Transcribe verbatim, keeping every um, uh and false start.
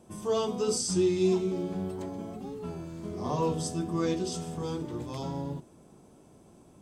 from the sea. Love's the greatest friend of all.